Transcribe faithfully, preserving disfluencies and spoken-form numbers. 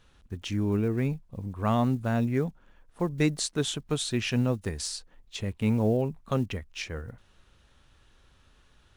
The jewelry of grand value forbids the supposition of this, checking all conjecture.